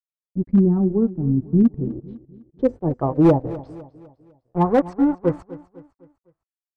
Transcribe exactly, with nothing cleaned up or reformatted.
You can now work on this new page, just like all the others. Now let's move this